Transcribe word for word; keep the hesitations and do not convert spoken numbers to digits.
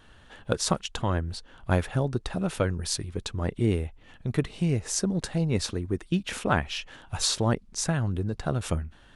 At such times I have held the telephone receiver to my ear and could hear simultaneously with each flash a slight sound in the telephone.